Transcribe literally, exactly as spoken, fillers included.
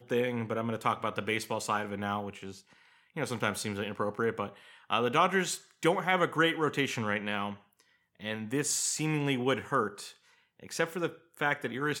thing, but I'm going to talk about the baseball side of it now, which is, you know, sometimes seems inappropriate, but uh, the Dodgers don't have a great rotation right now, and this seemingly would hurt, except for the fact that Uri